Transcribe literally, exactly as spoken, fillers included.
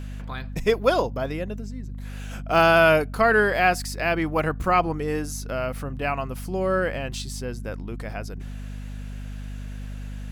Plan. It will by the end of the season. Uh, Carter asks Abby what her problem is uh, from down on the floor, and she says that Luca has a